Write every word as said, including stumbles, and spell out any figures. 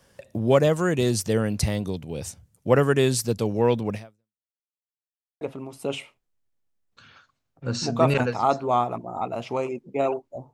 whatever it is they're entangled with, whatever it is that the world would have. في المستشفى بس الدنيا مكافحة لذيذة. عدوى على على شوية جو